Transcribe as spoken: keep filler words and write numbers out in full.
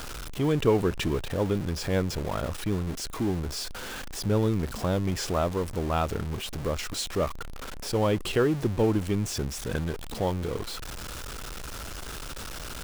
He went over to it, held it in his hands a while, feeling its coolness, smelling the clammy slaver of the lather in which the brush was struck. So I carried the boat of incense then at Clongowes.